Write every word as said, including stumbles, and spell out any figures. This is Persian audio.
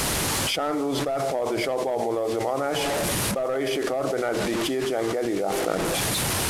چند روز بعد پادشاه با ملازمانش برای شکار به نزدیکی جنگلی رفتند.